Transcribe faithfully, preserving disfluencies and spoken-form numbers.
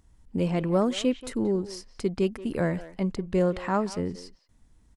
They had well-shaped tools to dig the earth and to build houses.